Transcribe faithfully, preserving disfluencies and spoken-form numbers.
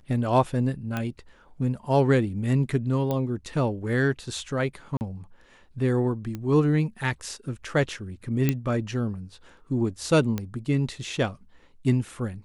and often at night, when already men could no longer tell where to strike home, there were bewildering acts of treachery committed by Germans who would suddenly begin to shout in French,